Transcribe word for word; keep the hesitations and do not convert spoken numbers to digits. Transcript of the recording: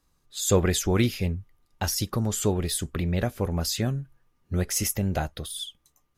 Sobre su origen, así como sobre su primera formación, no existen datos.